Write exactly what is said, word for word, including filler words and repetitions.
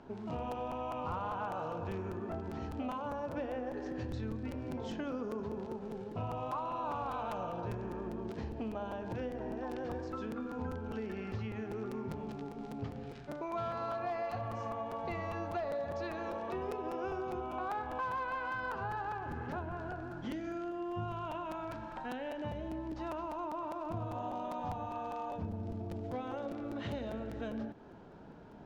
I'll do my best to be true. I'll do my best to please you. What else is there to do? You are an angel from heaven.